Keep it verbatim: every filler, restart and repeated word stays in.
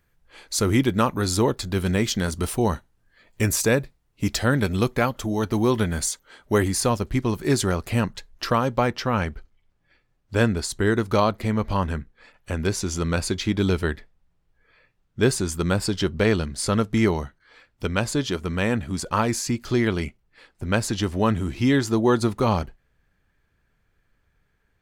So he did not resort to divination as before. Instead, he turned and looked out toward the wilderness, where he saw the people of Israel camped, tribe by tribe. Then the Spirit of God came upon him, and this is the message he delivered. This is the message of Balaam, son of Beor, the message of the man whose eyes see clearly, the message of one who hears the words of God.